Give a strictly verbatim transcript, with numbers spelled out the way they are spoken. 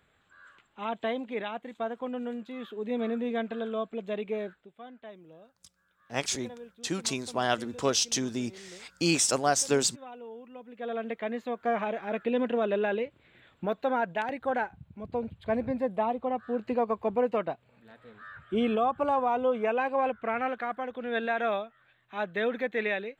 ఆ టైంకి రాత్రి పదకొండు నుంచి ఉదయం ఎనిమిది గంటల లోపల జరిగే తుఫాన్ టైంలో actually two teams might have to be pushed to the east unless there's వాళ్ళు ఊరు లోపలికి వెళ్ళాలంటే కనీసం ఒక అర కిలోమీటర్ వాళ్ళు వెళ్ళాలి. మొత్తం ఆ దారి కూడా మొత్తం కనిపించే దారి కూడా పూర్తిగా ఒక కొబ్బరి తోట. ఈ లోపల వాళ్ళు ఎలాగ వాళ్ళ ప్రాణాలు కాపాడుకుని వెళ్ళారో ఆ దేవుడికే తెలియాలి.